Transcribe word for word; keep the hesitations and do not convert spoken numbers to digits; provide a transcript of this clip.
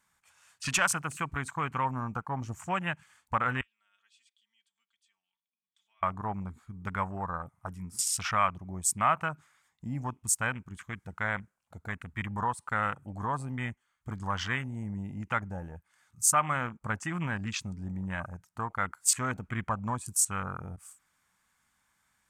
Сейчас это все происходит ровно на таком же фоне. Параллельно российский МИД выкатил два огромных договора, один с США, другой с НАТО. И вот постоянно происходит такая какая-то переброска угрозами, предложениями и так далее. Самое противное лично для меня — это то, как все это преподносится